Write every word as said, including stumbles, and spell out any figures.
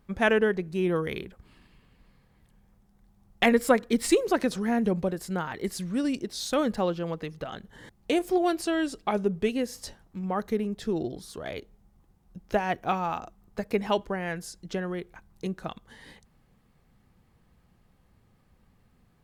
competitor to Gatorade. And it's like, it seems like it's random, but it's not. It's really, it's so intelligent what they've done. Influencers are the biggest marketing tools, right? That, uh, that can help brands generate income.